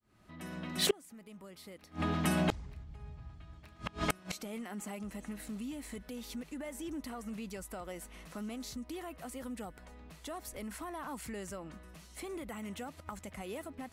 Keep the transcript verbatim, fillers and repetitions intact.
Schluss mit dem Bullshit. Stellenanzeigen verknüpfen wir für dich mit über siebentausend Videostories von Menschen direkt aus ihrem Job. Jobs in voller Auflösung. Finde deinen Job auf der Karriereplattform